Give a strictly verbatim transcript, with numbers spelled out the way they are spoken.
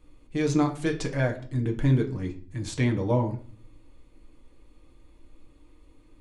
He is not fit to act independently and stand alone.